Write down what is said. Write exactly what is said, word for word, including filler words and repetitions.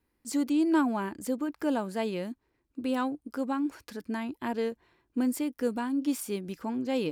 जुदि नाउआ जोबोद गोलाव जायो, बेयाव गोबां हुथ्रोदनाय आरो मोनसे गोबां गिसि बिखं जायो।